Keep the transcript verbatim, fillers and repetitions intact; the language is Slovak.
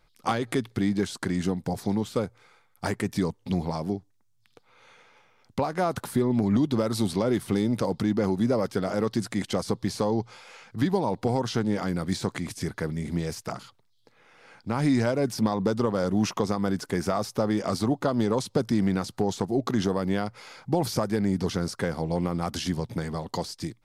Aj keď prídeš s krížom po funuse? Aj keď ti odtnú hlavu? Plagát k filmu Ľud versus Larry Flynt o príbehu vydavateľa erotických časopisov vyvolal pohoršenie aj na vysokých cirkevných miestach. Nahý herec mal bedrové rúško z americkej zástavy a s rukami rozpetými na spôsob ukrižovania bol vsadený do ženského lona nadživotnej veľkosti.